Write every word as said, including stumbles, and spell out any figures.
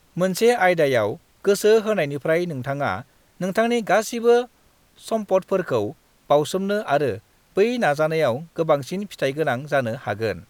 मोनसे आयदायाव गोसो होनायनिफ्राय नोंथाङा नोंथांनि गासिबो सम्फदफोरखौ बावसोमनो आरो बै नाजानायाव गोबांसिन फिथाइ गोनां जानो हागोन।